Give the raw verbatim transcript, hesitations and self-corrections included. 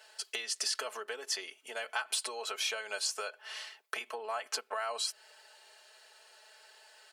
is discoverability. You know, app stores have shown us that people like to browse